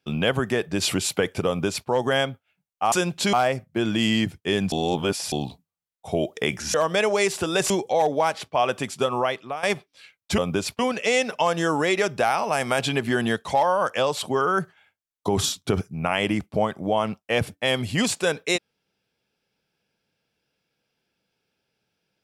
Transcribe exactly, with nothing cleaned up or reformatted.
never get disrespected on this program. Listen to I Believe in Silver Coexist. There are many ways to listen to or watch Politics Done Right live. On this, tune in on your radio dial. I imagine if you're in your car or elsewhere, go to ninety point one F M Houston. It